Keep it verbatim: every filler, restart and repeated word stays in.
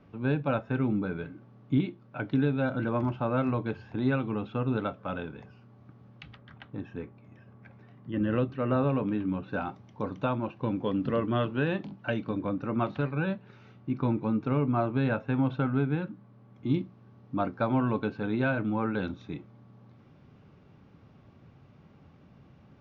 B para hacer un bevel. Y aquí le, da, le vamos a dar lo que sería el grosor de las paredes. Es X. Y en el otro lado lo mismo, o sea, cortamos con control más B, ahí con control más R, y con control más B hacemos el bevel y marcamos lo que sería el mueble en sí.